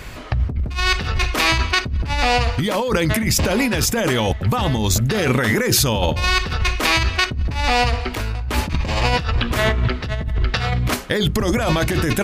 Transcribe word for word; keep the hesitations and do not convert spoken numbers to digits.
Y ahora en Cristalina Estéreo, vamos de regreso. El programa que te trae